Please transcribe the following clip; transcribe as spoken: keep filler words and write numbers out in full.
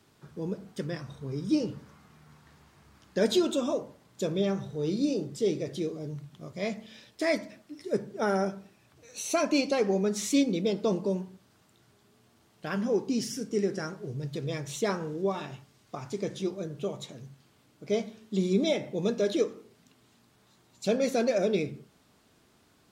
我们怎么样回应？得救之后怎么样回应这个救恩 ？OK， 在呃，上帝在我们心里面动工，然后第四、第六章我们怎么样向外把这个救恩做成 ？OK， 里面我们得救，成为神的儿女。